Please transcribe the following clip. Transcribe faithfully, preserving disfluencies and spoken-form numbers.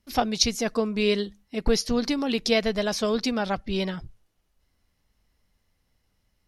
Fa amicizia con Bill e quest'ultimo gli chiede della sua ultima rapina.